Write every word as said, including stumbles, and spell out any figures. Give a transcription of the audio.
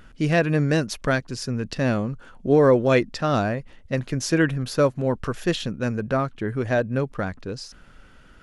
He had an immense practice in the town, wore a white tie, and considered himself more proficient than the doctor, who had no practice.